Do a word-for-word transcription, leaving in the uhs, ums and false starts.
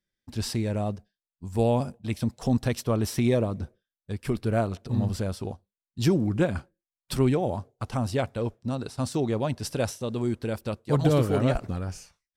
intresserad, var liksom kontextualiserad eh, kulturellt, om mm. man får säga så, gjorde, tror jag, att hans hjärta öppnades. Han såg jag var inte stressad och var ute efter att jag och måste få hjälp. Öppnades.